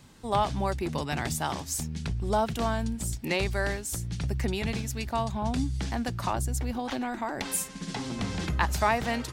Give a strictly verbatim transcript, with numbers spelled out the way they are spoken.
A lot more people than ourselves. Loved ones, neighbors, the communities we call home, and the causes we hold in our hearts. At Thrivent,